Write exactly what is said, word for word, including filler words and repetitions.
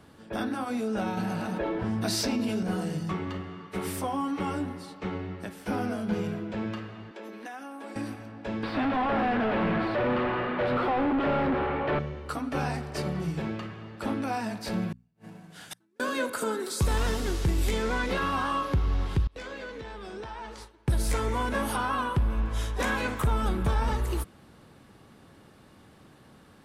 I know you lie, I've seen you lying for four months in front of me. And now we're same old enemies, it's cold blood. Come back to me, come back to me. I knew you couldn't stand to be here on your own. Knew you never last, there's someone to hold. Now you're calling back.